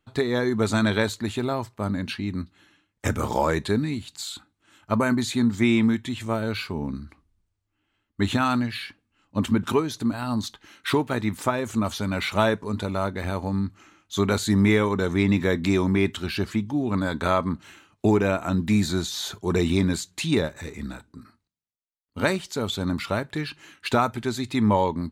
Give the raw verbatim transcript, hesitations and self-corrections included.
hatte er über seine restliche Laufbahn entschieden. Er bereute nichts, aber ein bisschen wehmütig war er schon. Mechanisch und mit größtem Ernst schob er die Pfeifen auf seiner Schreibunterlage herum, so dass sie mehr oder weniger geometrische Figuren ergaben oder an dieses oder jenes Tier erinnerten. Rechts auf seinem Schreibtisch stapelte sich die Morgen